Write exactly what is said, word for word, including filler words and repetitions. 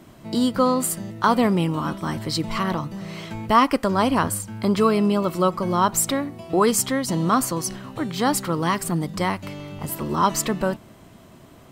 eagles, other marine wildlife as you paddle. Back at the lighthouse, enjoy a meal of local lobster, oysters, and mussels, or just relax on the deck as the lobster boat